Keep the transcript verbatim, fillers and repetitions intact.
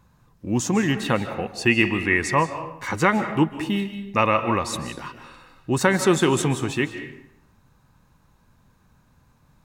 웃음을 잃지 않고 세계 무대에서 가장 높이 날아올랐습니다. 오상혁 선수의 우승 소식